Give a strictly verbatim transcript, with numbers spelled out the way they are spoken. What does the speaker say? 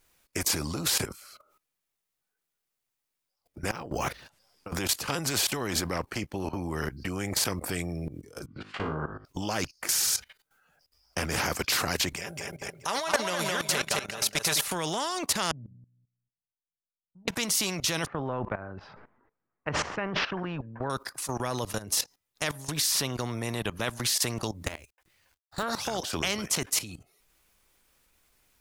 It's elusive. Now what? There's tons of stories about people who are doing something for likes and they have a tragic ending. I want to know your take on this because for a long time, I've been seeing Jennifer Lopez essentially work for relevance every single minute of every single day. Her whole Absolutely. entity